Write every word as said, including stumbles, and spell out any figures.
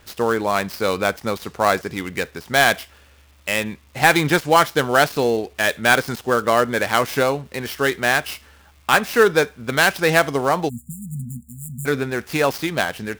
storyline, so that's no surprise that he would get this match. And having just watched them wrestle at Madison Square Garden at a house show in a straight match, I'm sure that the match they have at the Rumble is better than their T L C match. And their